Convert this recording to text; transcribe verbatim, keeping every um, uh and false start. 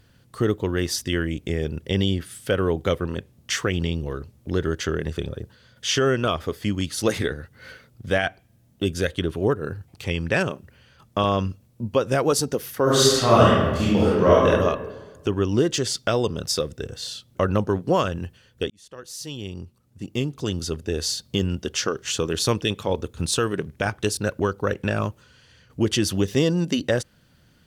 critical race theory in any federal government training or literature or anything like that. Sure enough, a few weeks later, that executive order came down. Um, but that wasn't the first time people had brought that up. The religious elements of this are, number one, that you start seeing the inklings of this in the church. So there's something called the Conservative Baptist Network right now, which is within the S